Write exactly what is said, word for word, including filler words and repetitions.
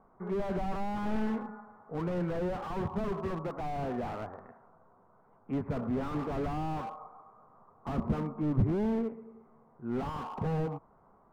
किया जा रहा है, उन्हें नए अवसर उपलब्ध कराए जा रहे हैं। इस अभियान का लाभ असम की भी लाखों